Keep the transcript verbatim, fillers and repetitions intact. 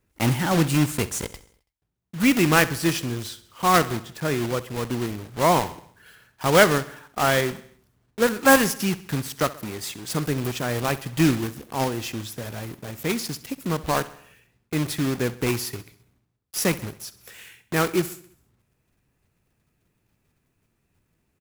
And how would you fix it? Really, my position is hardly to tell you what you are doing wrong. However, I let, let us deconstruct the issue. Something which I like to do with all issues that I, I face is take them apart into their basic segments. Now, if